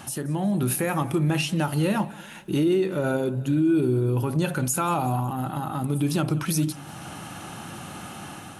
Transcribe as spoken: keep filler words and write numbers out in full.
de faire un peu machine arrière et euh, de euh, revenir comme ça à un, à un mode de vie un peu plus équilibré.